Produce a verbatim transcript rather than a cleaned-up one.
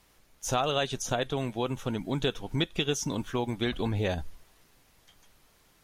Zahlreiche Zeitungen wurden von dem Unterdruck mitgerissen und flogen wild umher.